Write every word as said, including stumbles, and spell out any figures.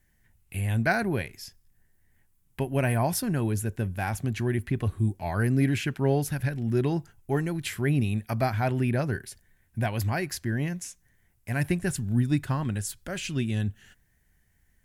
and bad ways. But what I also know is that the vast majority of people who are in leadership roles have had little or no training about how to lead others. That was my experience. And I think that's really common, especially in